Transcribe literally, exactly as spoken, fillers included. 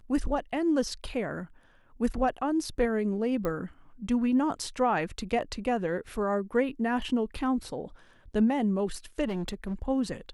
With what endless care, with what unsparing labor, do we not strive to get together for our great national council the men most fitting to compose it?